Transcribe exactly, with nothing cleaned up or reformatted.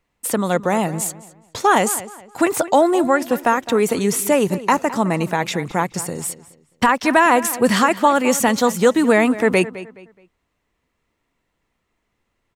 similar brands. Plus, Quince only works with factories that use safe and ethical manufacturing practices. Pack your bags with high-quality essentials you'll be wearing for big...